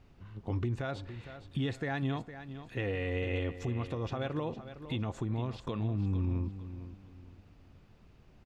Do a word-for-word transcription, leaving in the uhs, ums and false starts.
con pinzas, y este año eh, fuimos todos a verlo y no fuimos con un